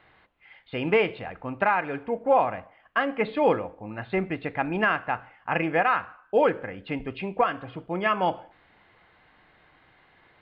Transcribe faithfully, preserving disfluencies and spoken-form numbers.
Se invece, al contrario, il tuo cuore, anche solo con una semplice camminata, arriverà oltre i centocinquanta, supponiamo